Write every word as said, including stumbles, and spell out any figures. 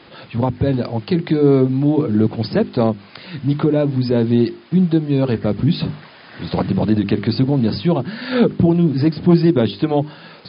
Je vous rappelle en quelques mots le concept. Nicolas, vous avez une demi-heure et pas plus. Vous aurez débordé de quelques secondes, bien sûr, pour nous exposer bah, justement